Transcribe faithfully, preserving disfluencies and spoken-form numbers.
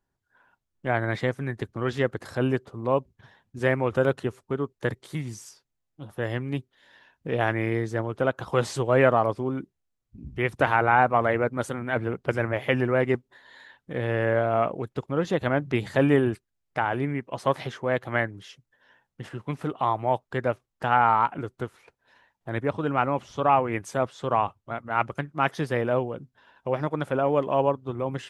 يعني انا شايف ان التكنولوجيا بتخلي الطلاب زي ما قلت لك يفقدوا التركيز. فاهمني؟ يعني زي ما قلت لك اخويا الصغير على طول بيفتح العاب على ايباد مثلا قبل بدل ما يحل الواجب. آه، والتكنولوجيا كمان بيخلي التعليم يبقى سطحي شويه كمان، مش مش بيكون في الاعماق كده بتاع عقل الطفل. يعني بياخد المعلومه بسرعه وينساها بسرعه، ما ما ما كان- ما عادش زي الاول. هو احنا كنا في الاول اه برضه اللي هو مش